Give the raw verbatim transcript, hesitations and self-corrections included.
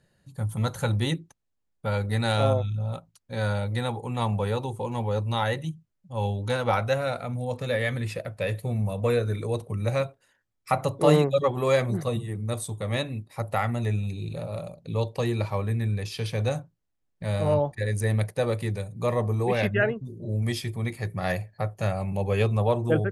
كان في مدخل بيت. فجينا اه. آه، جينا قلنا هنبيضه، فقلنا بيضناه عادي. او جانا بعدها قام هو طلع يعمل الشقه بتاعتهم، بيض الاوض كلها. حتى الطي امم. جرب اللي هو يعمل طي بنفسه كمان، حتى عمل ال- آه، اللي هو الطي اللي حوالين الشاشه ده. آه، اه. كانت زي مكتبه كده، جرب اللي هو مشيت يعمله يعني. ومشيت ونجحت معاه حتى اما بيضنا ده برضه.